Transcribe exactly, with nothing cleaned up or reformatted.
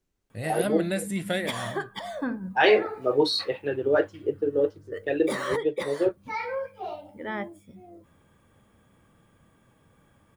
ايه يا عم، الناس ممكن. دي فايقه يا عم. ايوه، ما بص، احنا دلوقتي انت دلوقتي بتتكلم من وجهة نظر. جراتي.